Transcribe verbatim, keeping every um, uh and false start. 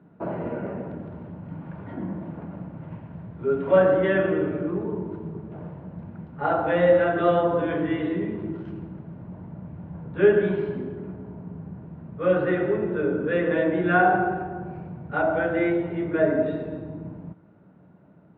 Le troisième jour, après la mort de Jésus, deux disciples faisaient route vers un village appelé Emmaüs.